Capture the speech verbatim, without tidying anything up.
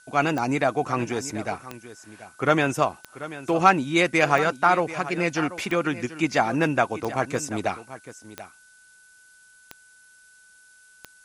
결과는 아니라고 강조했습니다. 그러면서 또한 이에 대하여 따로 확인해 줄 필요를 느끼지 않는다고도 밝혔습니다.